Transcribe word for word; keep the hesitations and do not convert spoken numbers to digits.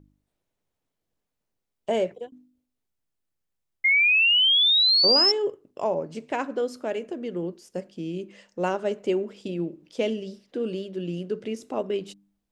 É, pra- lá eu, ó, de carro dá uns quarenta minutos daqui. Lá vai ter um rio que é lindo, lindo, lindo, principalmente.